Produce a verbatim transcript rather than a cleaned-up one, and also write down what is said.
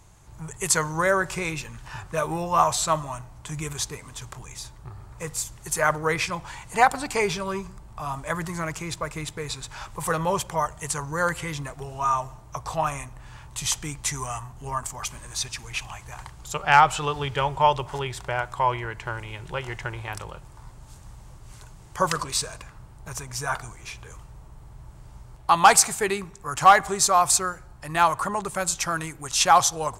it's a rare occasion that will allow someone to give a statement to police. Mm-hmm. It's, it's aberrational. It happens occasionally. Um, everything's on a case-by-case basis. But for the most part, it's a rare occasion that will allow a client to speak to um, law enforcement in a situation like that. So absolutely don't call the police back, call your attorney and let your attorney handle it. Perfectly said. That's exactly what you should do. I'm Mike Scafidi, a retired police officer and now a criminal defense attorney with Schaus Law Group.